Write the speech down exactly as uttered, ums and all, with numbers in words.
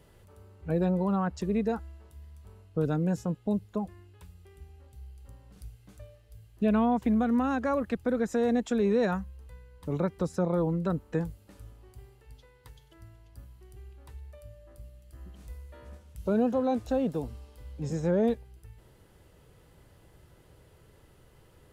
Ahí tengo una más chiquitita, pero también son puntos. Ya no vamos a filmar más acá porque espero que se hayan hecho la idea. El resto es redundante. Estoy en otro planchadito. Y si se ve...